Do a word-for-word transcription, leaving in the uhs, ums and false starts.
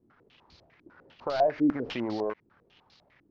So as you can see, we're